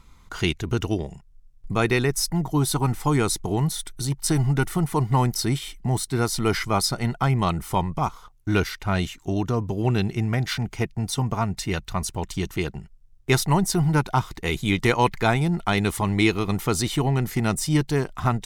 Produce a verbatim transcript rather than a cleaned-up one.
konkrete Bedrohung. Bei der letzten größeren Feuersbrunst siebzehnhundertfünfundneunzig musste das Löschwasser in Eimern vom Bach, Löschteich oder Brunnen in Menschenketten zum Brandherd transportiert werden. Erst neunzehnhundertacht erhielt der Ort Gayen eine von mehreren Versicherungen finanzierte,